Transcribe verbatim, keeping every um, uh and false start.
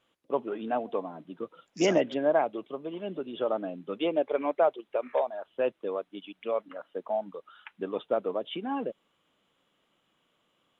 proprio in automatico, viene esatto. generato il provvedimento di isolamento, viene prenotato il tampone a sette o a dieci giorni a secondo dello stato vaccinale.